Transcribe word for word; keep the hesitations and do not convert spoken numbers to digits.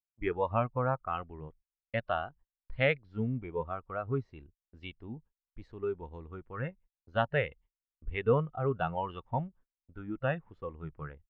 ব্যৱহাৰ কৰা কাঁড়বোৰত এটা ঠেক জোং ব্যৱহাৰ কৰা হৈছিল যিটো পিছলৈ বহল হৈ পৰে, যাতে ভেদন আৰু ডাঙৰ জখম দুয়োটাই সুচল হৈ পৰে।